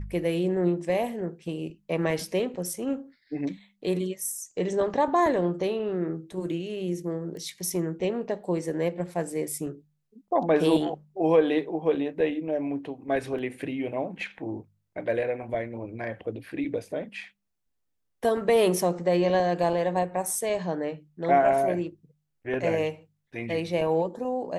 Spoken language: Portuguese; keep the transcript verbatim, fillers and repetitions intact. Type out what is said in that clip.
Porque daí no inverno, que é mais tempo assim, Uhum. eles, eles não trabalham, não tem turismo, tipo assim, não tem muita coisa, né, para fazer assim. Bom, mas o, Tem. o rolê, o rolê daí não é muito mais rolê frio, não? Tipo, a galera não vai no- na época do frio bastante? Também, só que daí ela- a galera vai pra Serra, né? Não pra Ah, Floripa. verdade. É, daí Entendi. já é outro,